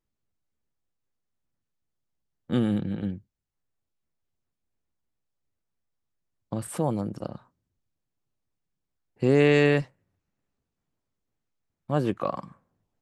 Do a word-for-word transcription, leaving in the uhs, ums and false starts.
うんうんうんうん。あ、そうなんだ。へえ、マジか。